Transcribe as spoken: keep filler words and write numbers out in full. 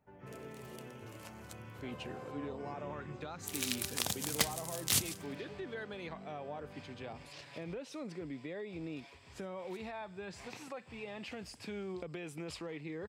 Feature. We did a lot of hard dusty even. We did a lot of hardscape, but we didn't do very many uh, water feature jobs. And this one's gonna be very unique. So we have this, this is like the entrance to a business right here.